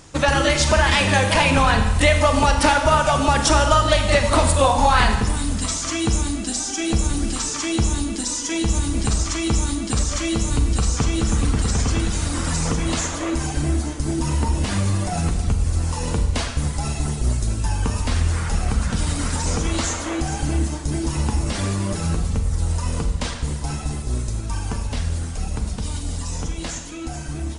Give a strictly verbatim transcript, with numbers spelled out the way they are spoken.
We've had a leash, but I ain't no canine. They're on my toe, right on my trailer, leave them cops behind. On the street, on the street, on the street, on the street, on the street, on the street, on the street, on the street, on the street,